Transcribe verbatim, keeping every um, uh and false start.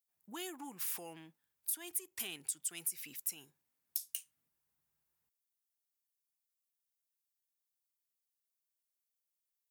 wey rule from twenty ten to twenty fifteen.